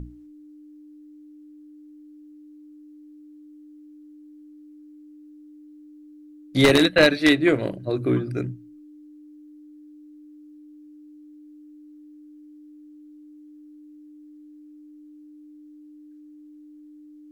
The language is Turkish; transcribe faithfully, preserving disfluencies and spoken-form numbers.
Yereli tercih ediyor mu halk o yüzden?